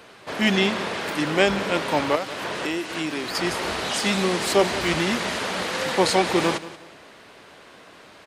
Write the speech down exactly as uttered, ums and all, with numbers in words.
unis, ils mènent un combat et ils réussissent. Si nous sommes unis, nous pensons que notre